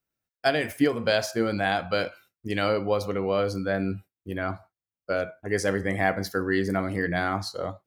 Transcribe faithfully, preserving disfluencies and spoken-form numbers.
I didn't feel the best doing that, but you know, it was what it was. And then, you know, but I guess everything happens for a reason. I'm here now. So